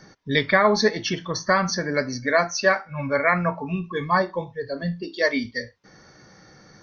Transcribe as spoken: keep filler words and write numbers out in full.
Le cause e circostanze della disgrazia non verranno comunque mai completamente chiarite.